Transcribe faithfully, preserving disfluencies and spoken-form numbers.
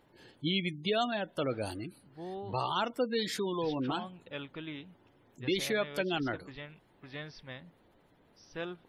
ఈ విద్యావేత్తలు గాని భారతదేశంలో ఉన్న దేశవ్యాప్తంగా అన్నాడు